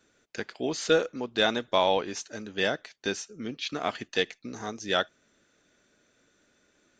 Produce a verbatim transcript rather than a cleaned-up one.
Der große moderne Bau ist ein Werk des Münchner Architekten Hans Jakob